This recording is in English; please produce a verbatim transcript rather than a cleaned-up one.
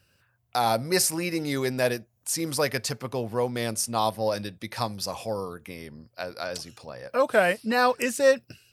uh, misleading you in that it seems like a typical romance novel and it becomes a horror game as, as you play it. Okay. Now, is it,